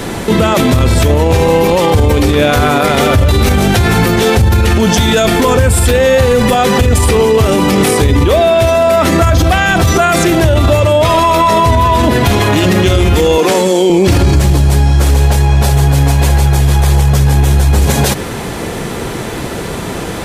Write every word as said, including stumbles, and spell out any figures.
Da Amazônia, o dia florescendo, abençoando o Senhor das matas, Inhangoron, Inhangoron.